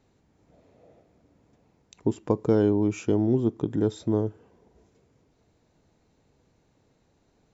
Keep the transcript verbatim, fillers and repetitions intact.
успокаивающая музыка для сна